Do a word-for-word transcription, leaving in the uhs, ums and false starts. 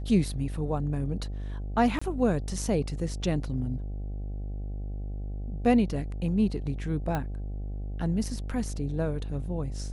Excuse me for one moment. I have a word to say to this gentleman." Bennydeck immediately drew back, and Missus Presty lowered her voice.